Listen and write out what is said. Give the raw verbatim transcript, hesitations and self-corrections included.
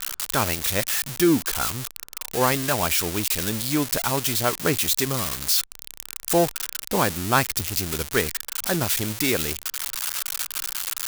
Darling Claire, do come, or I know I shall weaken and yield to Algy's outrageous demands. For, though I'd like to hit him with a brick, I love him dearly.